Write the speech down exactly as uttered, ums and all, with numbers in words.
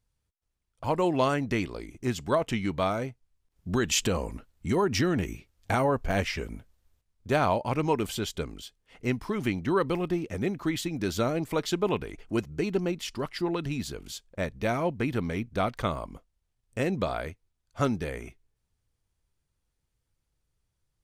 AutoLine Daily is brought to you by Bridgestone, your journey, our passion. Dow Automotive Systems, improving durability and increasing design flexibility with Betamate structural adhesives at dow betamate dot com. And by Hyundai.